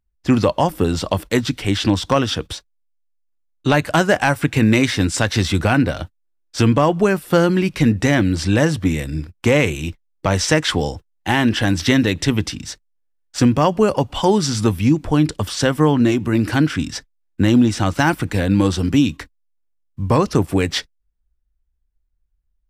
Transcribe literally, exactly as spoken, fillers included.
through the offers of educational scholarships. Like other African nations such as Uganda, Zimbabwe firmly condemns lesbian, gay, bisexual, and transgender activities. Zimbabwe opposes the viewpoint of several neighboring countries, namely South Africa and Mozambique, both of which